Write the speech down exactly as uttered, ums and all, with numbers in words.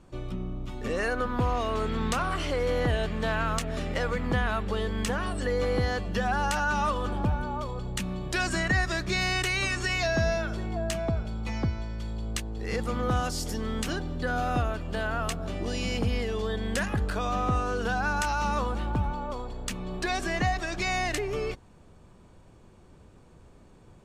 And I'm all in my head now. Every night when I lay down, does it ever get easier? If I'm lost in the dark now, will you hear when I call out? Does it ever get easier?